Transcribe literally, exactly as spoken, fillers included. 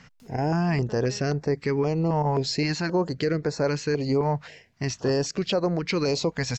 Ah, interesante, qué bueno. Sí, es algo que quiero empezar a hacer yo. Este, he escuchado mucho de eso que se